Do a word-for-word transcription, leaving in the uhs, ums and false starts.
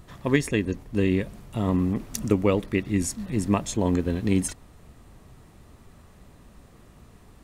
Obviously the the um, the welt bit is is much longer than it needs to.